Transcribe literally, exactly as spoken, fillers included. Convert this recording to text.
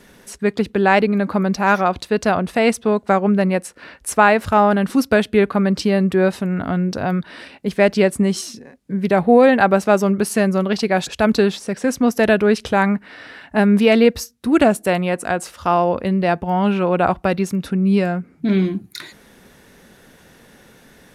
Wirklich beleidigende Kommentare auf Twitter und Facebook, warum denn jetzt zwei Frauen ein Fußballspiel kommentieren dürfen. Und ähm, ich werde die jetzt nicht wiederholen, aber es war so ein bisschen so ein richtiger Stammtisch-Sexismus, der da durchklang. Ähm, wie erlebst du das denn jetzt als Frau in der Branche oder auch bei diesem Turnier? Hm.